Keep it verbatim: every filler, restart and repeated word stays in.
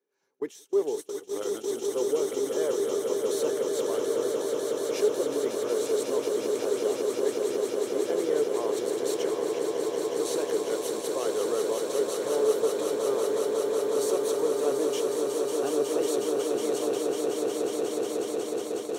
which swivels the component into the working area of the second spider. Should the moving process not have been carried out correctly, the M E O part is discharged. The second Epson Spider robot takes care of the deburring, the subsequent dimensions, and the facing of the